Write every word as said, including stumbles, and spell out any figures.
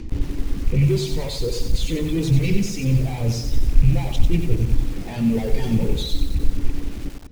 In this process, strangers may be seen as not people and like animals.